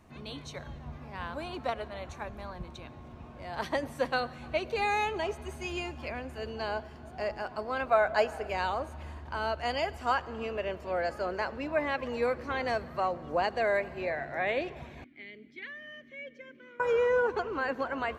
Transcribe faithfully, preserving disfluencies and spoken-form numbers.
nature. Yeah. Way better than a treadmill in a gym. Yeah, and so, hey Karen, nice to see you. Karen's in, uh, a, a, one of our I S A gals. Uh, and it's hot and humid in Florida, so in that we were having your kind of uh, weather here, right? And Jeff, hey Jeff, how are you? my, one of my